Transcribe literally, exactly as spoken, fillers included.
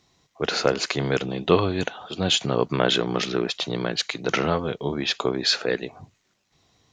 Версальський мирний договір значно обмежив можливості німецької держави у військовій сфері.